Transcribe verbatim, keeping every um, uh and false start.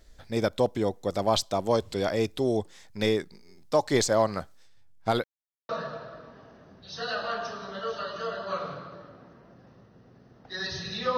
niitä top-joukkueita vastaan voittoja ei tule, niin toki se on häl...